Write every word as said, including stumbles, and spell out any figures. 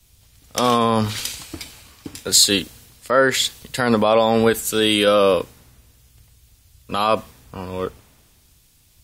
Um, let's see. First, you turn the bottle on with the uh, knob. I don't know what.